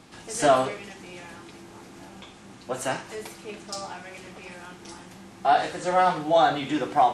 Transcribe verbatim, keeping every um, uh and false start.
Is so, it ever going to be around one, though? What's that? Is K twelve ever going to be around one? Uh, if it's around one, you do the problem.